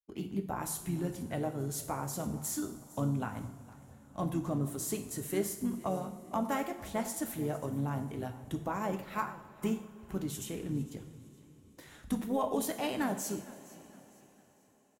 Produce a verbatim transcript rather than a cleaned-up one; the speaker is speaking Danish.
du egentlig bare spilder din allerede sparsomme tid online. Om du er kommet for sent til festen, og om der ikke er plads til flere online, eller du bare ikke har det på de sociale medier. Du bruger oceaner af tid